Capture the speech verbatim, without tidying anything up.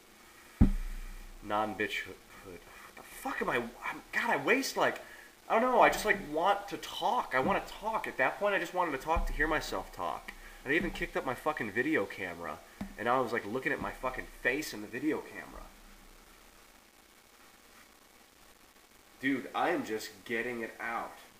non-bitchhood. What the fuck am I? God, I waste like, I don't know. I just like want to talk. I want to talk. At that point, I just wanted to talk to hear myself talk. And I even kicked up my fucking video camera, and I was like looking at my fucking face in the video camera. Dude, I am just getting it out.